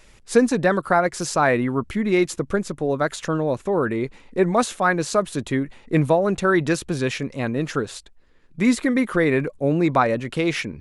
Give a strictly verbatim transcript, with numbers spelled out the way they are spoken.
Since a democratic society repudiates the principle of external authority, it must find a substitute in voluntary disposition and interest. These can be created only by education.